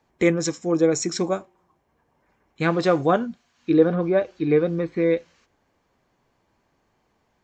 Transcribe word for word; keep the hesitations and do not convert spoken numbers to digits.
ten में से four जगह सिक्स होगा, यहाँ बचा वन, इलेवन हो गया, इलेवन में से